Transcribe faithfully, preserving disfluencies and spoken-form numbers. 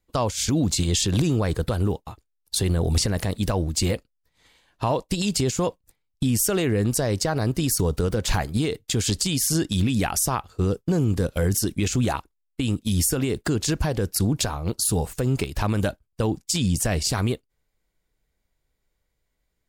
到十五节是另外一个段落啊。所以呢，我们先来看一到五节。好，第一节说，以色列人在迦南地所得的产业，就是祭司以利亚撒和嫩的儿子约书亚，并以色列各支派的族长所分给他们的，都记在下面。